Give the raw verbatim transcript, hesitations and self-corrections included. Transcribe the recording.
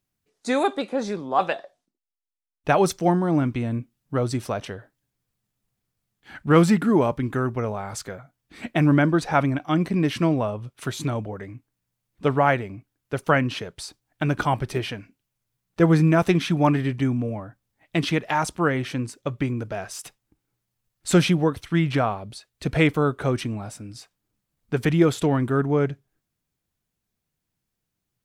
Do it because you love it. That was former Olympian Rosie Fletcher. Rosie grew up in Girdwood, Alaska, and remembers having an unconditional love for snowboarding. The riding, the friendships, and the competition. There was nothing she wanted to do more, and she had aspirations of being the best. So she worked three jobs to pay for her coaching lessons. The video store in Girdwood,